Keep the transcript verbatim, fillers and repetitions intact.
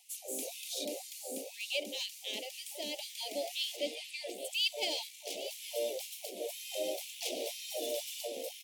Bring it up out of the saddle, level eight. This is your steep hill.